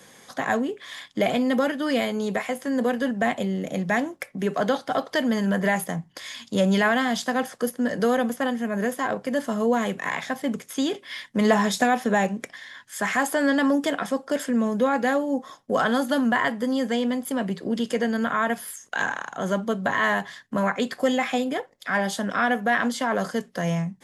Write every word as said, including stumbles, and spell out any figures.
ضغط قوي، لان برضو يعني بحس ان برضو الب... ال- البنك بيبقى ضغط اكتر من المدرسة. يعني لو انا هشتغل في قسم ادارة مثلا في المدرسة او كده، فهو هيبقى اخف بكتير من لو هشتغل في بنك. فحاسة ان انا ممكن افكر في الموضوع ده و... وانظم بقى الدنيا زي ما انتي ما بتقولي كده، ان انا اعرف أ- اظبط بقى مواعيد كل حاجة علشان اعرف بقى امشي على خطة يعني.